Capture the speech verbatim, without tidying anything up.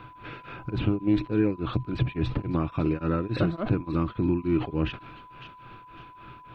ეს მინისტერიალზე ხა პრინციპში ეს თემა ახალი არ არის, ეს თემა განხილული იყო